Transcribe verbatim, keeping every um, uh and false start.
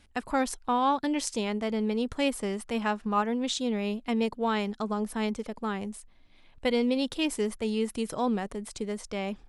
Of course, all understand that in many places they have modern machinery and make wine along scientific lines, but in many cases they use these old methods to this day.